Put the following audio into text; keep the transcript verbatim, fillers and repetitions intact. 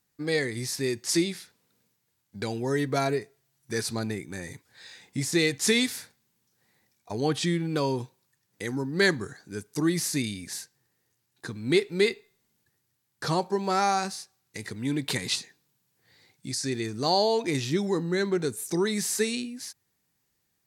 Mary, he said, Teeth, don't worry about it. That's my nickname. He said, Teeth, I want you to know and remember the three C's: commitment, compromise, and communication. He said, as long as you remember the three C's,